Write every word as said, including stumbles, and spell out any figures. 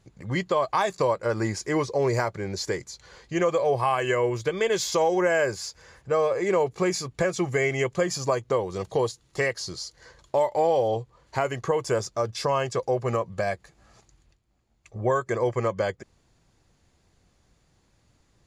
we thought, I thought at least, it was only happening in the States. You know, the Ohios, the Minnesotas, the, you know, places, Pennsylvania, places like those, and of course, Texas, are all having protests of trying to open up back work and open up back